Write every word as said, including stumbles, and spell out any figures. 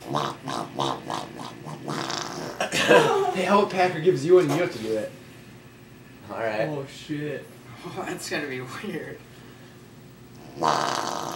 Hey, how about Packer gives you one and you have to do it? Alright. Oh shit. Oh, that's gonna be weird.